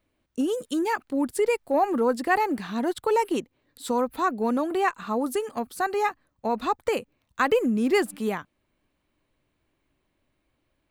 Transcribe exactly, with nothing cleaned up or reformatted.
ᱤᱧ ᱤᱧᱟᱹᱜ ᱯᱩᱲᱥᱤ ᱨᱮ ᱠᱚᱢ ᱨᱳᱡᱜᱟᱨᱟᱱ ᱜᱷᱟᱨᱚᱸᱡᱽ ᱠᱚ ᱞᱟᱹᱜᱤᱫ ᱥᱚᱨᱯᱷᱟ ᱜᱚᱱᱚᱝ ᱨᱮᱭᱟᱜ ᱦᱟᱣᱩᱡᱤᱝ ᱚᱯᱥᱚᱱ ᱨᱮᱭᱟᱜ ᱚᱵᱷᱟᱵᱽᱛᱮ ᱟᱹᱰᱤᱧ ᱱᱤᱨᱟᱥ ᱜᱮᱭᱟ ᱾